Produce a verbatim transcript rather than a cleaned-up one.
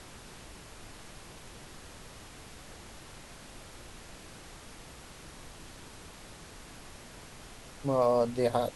ما دي حاجة.